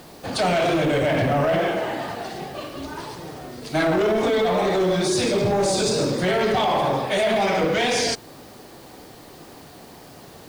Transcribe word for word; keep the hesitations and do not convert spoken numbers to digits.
Try not to let that happen, all right? Now, real quick, I want to go to the Singapore system. Very powerful. They have one of the best